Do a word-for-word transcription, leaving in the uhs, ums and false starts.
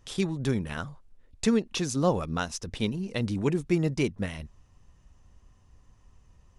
He will do now. Two inches lower, Master Penny, and he would have been a dead man.